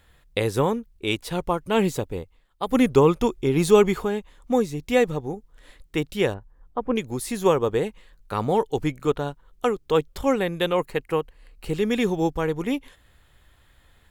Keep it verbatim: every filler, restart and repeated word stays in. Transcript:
এজন H R partner হিচাপে আপুনি দলটো এৰি যোৱাৰ বিষয়ে মই যেতিয়াই ভাবোঁ তেতিয়া আপুনি গুচি যোৱাৰ বাবে কামৰ অভিজ্ঞতা আৰু তথ্যৰ লেনদেনৰ ক্ষেত্ৰত খেলিমেলি হ'বও পাৰে বুলি